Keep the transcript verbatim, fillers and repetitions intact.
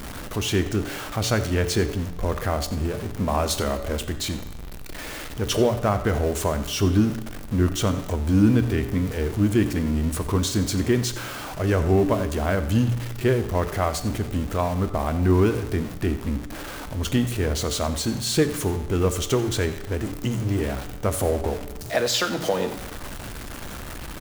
projektet har sagt ja til at give podcasten her et meget større perspektiv. Jeg tror, der er behov for en solid, nøgtern og vidende dækning af udviklingen inden for kunstig intelligens, og jeg håber, at jeg og vi her i podcasten kan bidrage med bare noget af den dækning. Og måske kan jeg så samtidig selv få en bedre forståelse af, hvad det egentlig er, der foregår. At a certain point,